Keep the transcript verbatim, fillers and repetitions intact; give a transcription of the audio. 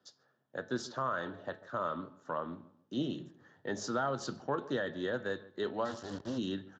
at this time had come from Eve. And so that would support the idea that it was indeed